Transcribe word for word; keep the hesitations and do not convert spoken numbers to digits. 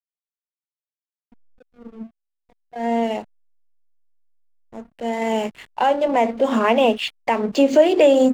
Ừm, à. OK. Ơ, nhưng mà tôi hỏi nè, tầm chi phí đi